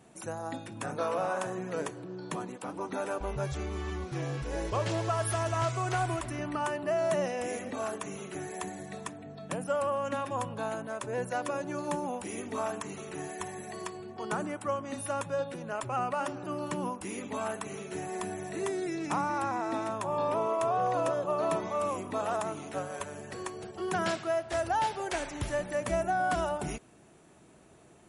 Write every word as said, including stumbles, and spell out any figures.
Sa nangawai wani pango kala manga chule boku basala buna mutimane imbandile enzo na monga na pesa banyu imbandile unani promise baby na babantu imbandile ah oh oh imbandile na kwete labu na chichetekelo